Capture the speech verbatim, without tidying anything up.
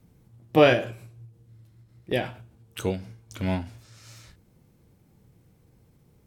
But, yeah. Cool. Come on.